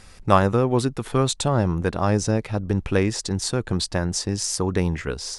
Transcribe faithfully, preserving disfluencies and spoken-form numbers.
Neither was it the first time that Isaac had been placed in circumstances so dangerous.